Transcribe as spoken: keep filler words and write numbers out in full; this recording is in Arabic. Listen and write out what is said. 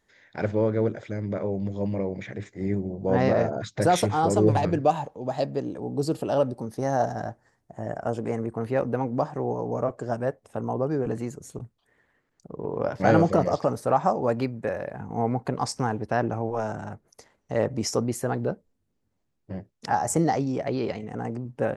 عارف هو جو الافلام بقى ومغامره ومش عارف ايه، وبقعد ايوه ايوه، بقى بس انا اصلا استكشف انا اصلا واروح. بحب البحر وبحب ال... والجزر في الاغلب بيكون فيها آه، اشجار، يعني بيكون فيها قدامك بحر ووراك غابات، فالموضوع بيبقى لذيذ اصلا. و- فانا ايوه ممكن فاهم قصدي. اتاقلم الصراحه واجيب آه، وممكن اصنع البتاع اللي هو آه، بيصطاد بيه السمك ده. مم. اسن اي اي يعني انا اجيب